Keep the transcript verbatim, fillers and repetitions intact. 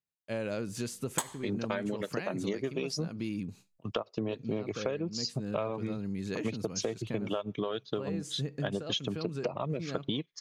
Äh, das ist just the fact that we know mutual friends. Like, he must not be und dachte mir, mir gefällt es. Ähm, habe mich tatsächlich im Land Leute und eine bestimmte Dame verliebt.